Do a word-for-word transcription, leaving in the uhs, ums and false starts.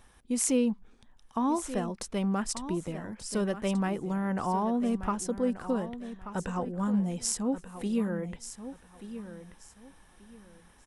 You see, all you see, felt they must be there so that they might learn all they possibly could about one they so feared.